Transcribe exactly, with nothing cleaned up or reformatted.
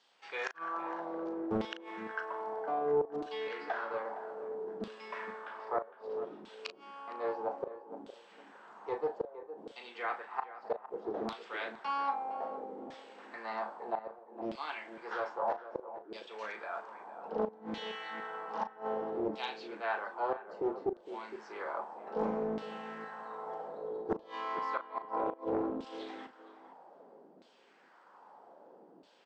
Good. There's another. And there's the third. Give it to, give it to, and you drop it half step, which is one fret. And then have, and then have minor, because that's the that's the you have to worry about. Attached with that are all two, two, one, zero. Start.